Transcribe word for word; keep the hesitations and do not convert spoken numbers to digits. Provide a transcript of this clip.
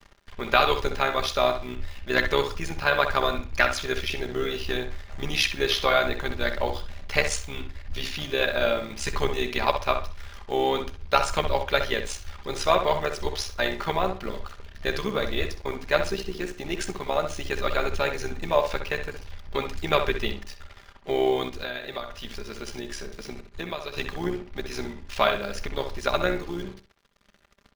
und dadurch den Timer starten. Wie gesagt, durch diesen Timer kann man ganz viele verschiedene mögliche Minispiele steuern. Ihr könnt vielleicht auch testen, wie viele ähm, Sekunden ihr gehabt habt. Und das kommt auch gleich jetzt. Und zwar brauchen wir jetzt ups, einen Command-Block, der drüber geht. Und ganz wichtig ist, die nächsten Commands, die ich jetzt euch alle zeige, sind immer verkettet und immer bedingt. Und äh, immer aktiv, das ist das nächste. Das sind immer solche Grün mit diesem Pfeil da. Es gibt noch diese anderen Grün.